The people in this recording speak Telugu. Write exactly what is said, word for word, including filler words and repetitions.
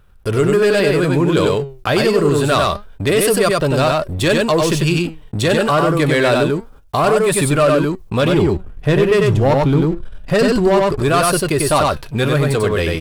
రెండు వేల ఇరవై మూడులో ఐదవ రోజున దేశవ్యాప్తంగా జన్ ఔషధి, జన్ ఆరోగ్య మేళాలు, ఆరోగ్య శిబిరాలు మరియు హెరిటేజ్ వాక్లు, హెల్త్ వాక్ విరాసత్ కే సాథ్ నిర్వహించబడ్డాయి.